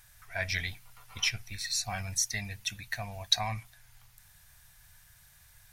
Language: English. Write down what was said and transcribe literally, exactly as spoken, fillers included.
Gradually, each of these assignments tended to become more time